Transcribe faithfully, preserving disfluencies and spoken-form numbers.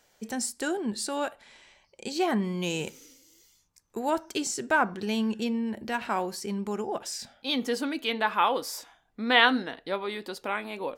liten stund. Så Jenny, what is bubbling in the house in Borås? Inte så mycket in the house, men jag var ju ute och sprang igår.